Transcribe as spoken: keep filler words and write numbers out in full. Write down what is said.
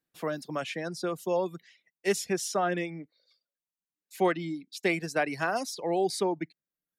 for ma chaîne, so forth, is his signing for the status that he has, or also because